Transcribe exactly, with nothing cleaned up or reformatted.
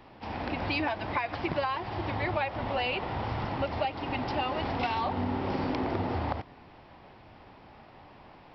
You can see you have the privacy glass with the rear wiper blade. Looks like you can tow as well.